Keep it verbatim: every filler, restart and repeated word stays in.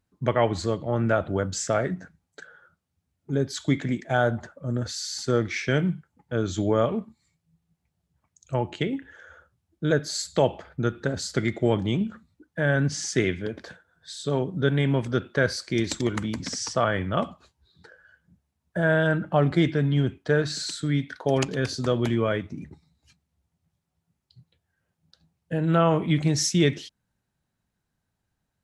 browser on that website. Let's quickly add an assertion as well. Okay, let's stop the test recording and save it. So the name of the test case will be sign up. And I'll create a new test suite called S W I D. And now you can see it